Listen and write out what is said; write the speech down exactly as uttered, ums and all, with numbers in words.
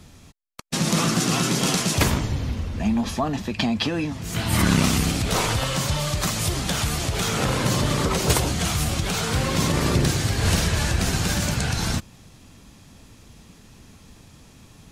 It ain't no fun if it can't kill you.